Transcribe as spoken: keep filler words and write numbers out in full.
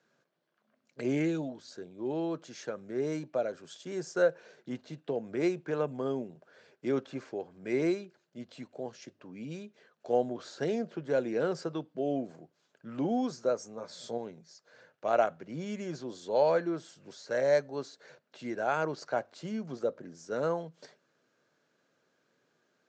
Eu, Senhor, te chamei para a justiça e te tomei pela mão. Eu te formei e te constituí como centro de aliança do povo, luz das nações, para abrires os olhos dos cegos, tirar os cativos da prisão